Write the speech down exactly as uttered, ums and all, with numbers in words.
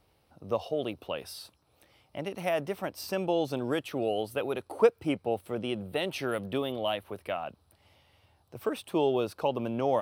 the holy place. And it had different symbols and rituals that would equip people for the adventure of doing life with God. The first tool was called the menorah.